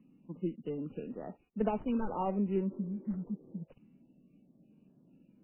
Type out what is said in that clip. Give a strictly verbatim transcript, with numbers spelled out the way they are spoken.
complete game changer. The best thing about all of them doing